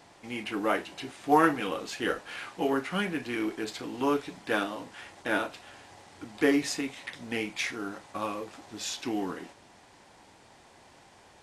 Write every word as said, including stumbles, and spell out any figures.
You need to write two formulas here. What we're trying to do is to look down at the basic nature of the story.